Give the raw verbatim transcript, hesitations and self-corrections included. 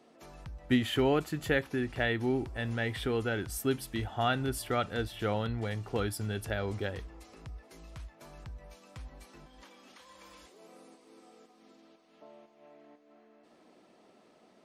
Be sure to check the cable and make sure that it slips behind the strut as shown when closing the tailgate.